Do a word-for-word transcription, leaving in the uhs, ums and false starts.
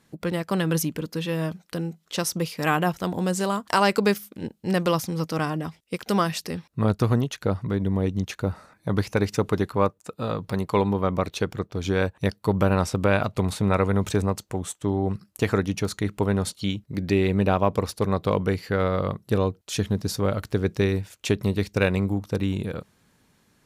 úplně jako nemrzí, protože ten čas bych ráda tam omezila, ale jakoby nebyla jsem za to ráda. Jak to máš ty? No je to honička, bejt doma jednička. Já bych tady chtěl poděkovat uh, paní Kolombové Barče, protože jako bere na sebe, a to musím na rovinu přiznat, spoustu těch rodičovských povinností, kdy mi dává prostor na to, abych uh, dělal všechny ty svoje aktivity, včetně těch tréninků, který uh,